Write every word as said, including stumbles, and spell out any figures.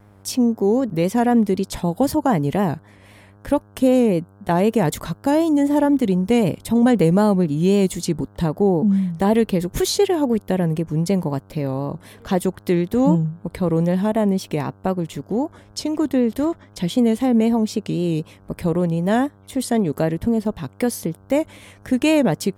친구, 내 사람들이 적어서가 아니라 그렇게 나에게 아주 가까이 있는 사람들인데 정말 내 마음을 이해해주지 못하고 음. 나를 계속 푸시를 하고 있다는 게 문제인 것 같아요. 가족들도 음. 뭐 결혼을 하라는 식의 압박을 주고 친구들도 자신의 삶의 형식이 뭐 결혼이나 출산 육아를 통해서 바뀌었을 때 그게 마치